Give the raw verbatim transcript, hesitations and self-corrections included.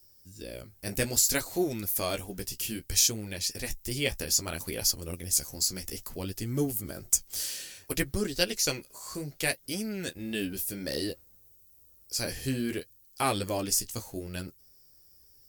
en demonstration för H B T Q-personers rättigheter som arrangeras av en organisation som heter Equality Movement. Och det börjar liksom sjunka in nu för mig så här, hur allvarlig situationen